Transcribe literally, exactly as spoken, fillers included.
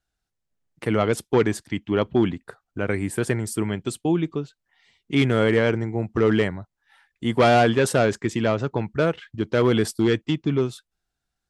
que lo hagas por escritura pública, la registras en instrumentos públicos y no debería haber ningún problema. Igual ya sabes que si la vas a comprar, yo te hago el estudio de títulos